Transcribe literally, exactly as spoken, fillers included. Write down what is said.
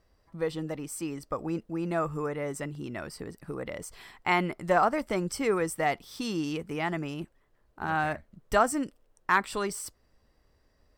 vision that he sees, but we we know who it is and he knows who, who it is. And the other thing, too, is that he, the enemy, uh, okay. doesn't actually